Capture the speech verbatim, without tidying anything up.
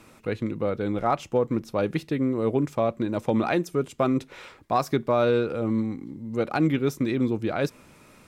Wir sprechen über den Radsport mit zwei wichtigen Rundfahrten. In der Formel eins wird spannend. Basketball ähm, wird angerissen, ebenso wie Eis.